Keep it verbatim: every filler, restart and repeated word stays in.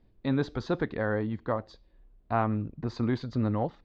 in this specific area, you've got um, the Seleucids in the north,